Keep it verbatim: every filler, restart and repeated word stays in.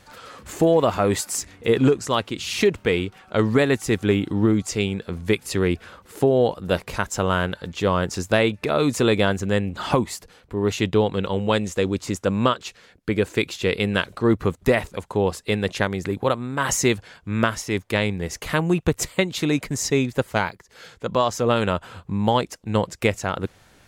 For the hosts, it looks like it should be a relatively routine victory for the Catalan Giants as they go to Le Gans and then host Borussia Dortmund on Wednesday, which is the much bigger fixture in that group of death, of course, in the Champions League. What a massive, massive game this. Can we potentially conceive the fact that Barcelona might not get out of the